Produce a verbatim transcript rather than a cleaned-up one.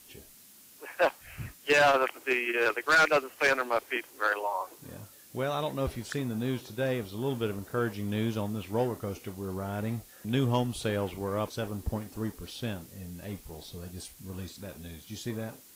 Yeah, the the, uh, the ground doesn't stay under my feet for very long. Yeah. Well, I don't know if you've seen the news today. It was a little bit of encouraging news on this roller coaster we're riding. New home sales were up seven point three percent in April, so they just released that news. Did you see that?